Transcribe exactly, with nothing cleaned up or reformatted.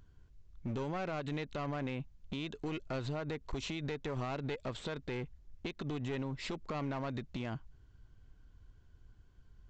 ਦੋਵਾਂ ਰਾਜਨੇਤਾਵਾਂ ਨੇ ਈਦ ਉਲ ਅਜ਼ਹਾ ਦੇ ਖੁਸ਼ੀ ਦੇ ਤਿਉਹਾਰ ਦੇ ਅਵਸਰ 'ਤੇ ਇੱਕ ਦੂਜੇ ਨੂੰ ਸ਼ੁਭਕਾਮਨਾਵਾਂ ਦਿੱਤੀਆਂ।